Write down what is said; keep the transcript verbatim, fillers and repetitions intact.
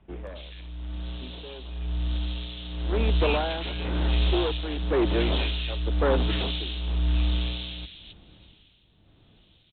we have. He says, read the last two or three pages of the presidency.